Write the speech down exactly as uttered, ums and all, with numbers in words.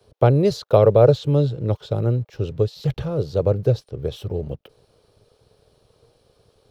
پننس کارٕبارس منٛز نقصانن چھُس بہٕ سٮ۪ٹھاہ زبردست ویسرومُت۔